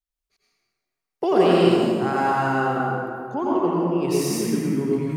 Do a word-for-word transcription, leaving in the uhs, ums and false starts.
Porém, ah, quando eu conheci o